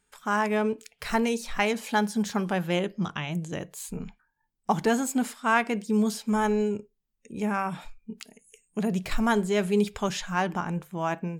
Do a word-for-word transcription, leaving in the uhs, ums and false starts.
Frage, kann ich Heilpflanzen schon bei Welpen einsetzen? Auch das ist eine Frage, die muss man, ja, oder die kann man sehr wenig pauschal beantworten.